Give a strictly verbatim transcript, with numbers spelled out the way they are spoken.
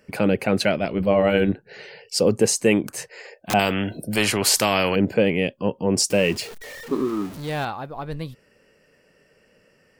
kind of counteract that with our own sort of distinct um, visual style in putting it on, on stage. Yeah, I've, I've been thinking